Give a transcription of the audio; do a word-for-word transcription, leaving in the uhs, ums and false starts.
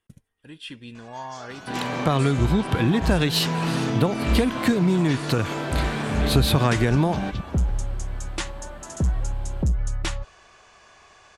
par le groupe Letari dans quelques minutes. Ce sera également